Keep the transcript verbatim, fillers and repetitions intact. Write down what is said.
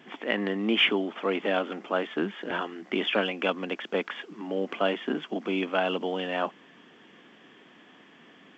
an initial three thousand places. Um, the Australian government expects more places will be available in our